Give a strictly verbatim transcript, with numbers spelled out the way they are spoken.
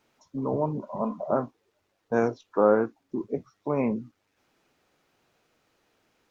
No one on earth has tried to explain.